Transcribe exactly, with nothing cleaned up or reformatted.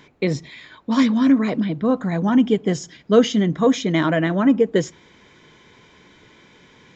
is, well, I want to write my book, or I want to get this lotion and potion out, and I want to get this